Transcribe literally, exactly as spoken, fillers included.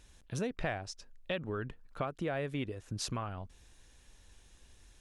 As they passed, Edward caught the eye of Edith and smiled.